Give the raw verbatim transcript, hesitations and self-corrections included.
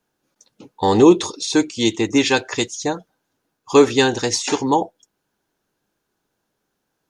En outre, ceux qui étaient déjà chrétiens reviendraient sûrement.